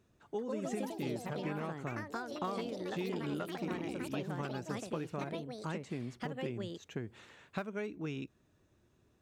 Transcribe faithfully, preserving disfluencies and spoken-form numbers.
All these interviews have been archived. Aren't you lucky? You can find us on Spotify, iTunes, Podbean. It's true. Have a great week.